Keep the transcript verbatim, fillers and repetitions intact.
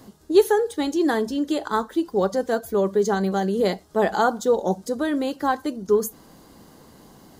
ये film twenty nineteen के आखिरी क्वार्टर तक फ्लोर पे जाने वाली है, पर अब जो अक्टूबर में कार्तिक दोस्त